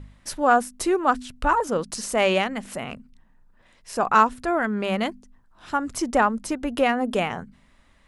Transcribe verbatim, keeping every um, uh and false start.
It was too much puzzled to say anything. So after a minute, Humpty Dumpty began again.